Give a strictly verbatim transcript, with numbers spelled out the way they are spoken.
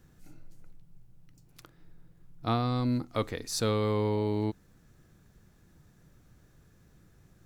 Um, okay, so